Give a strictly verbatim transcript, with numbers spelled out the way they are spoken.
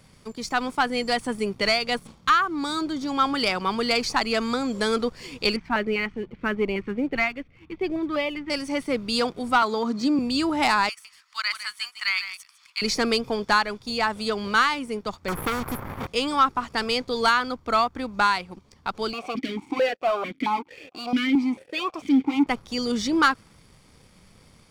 que estavam fazendo essas entregas a mando de uma mulher. Uma mulher estaria mandando eles fazerem essas, fazerem essas entregas e, segundo eles, eles recebiam o valor de mil reais por essas entregas. Eles também contaram que haviam mais entorpecentes em um apartamento lá no próprio bairro. A polícia então foi até o local e mais de cento e cinquenta quilos de maconha